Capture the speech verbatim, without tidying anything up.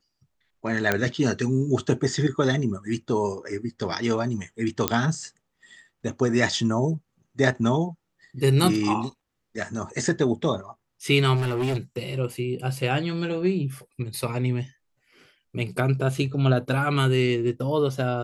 Bueno, la verdad es que yo no tengo un gusto específico de anime. He visto, he visto varios animes. He visto Gans, después de Ash No, Death No, Death Note, y oh, ya no, ese te gustó, ¿no? sí, no, me lo vi entero, sí, hace años me lo vi, y fu- esos animes, me encanta así como la trama de, de todo, o sea,